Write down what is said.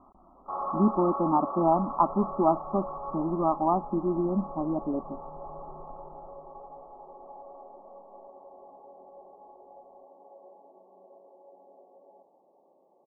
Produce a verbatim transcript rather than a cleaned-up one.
Bi poeten artean apustu askoz seguruagoa zirudien Xabier Lepe.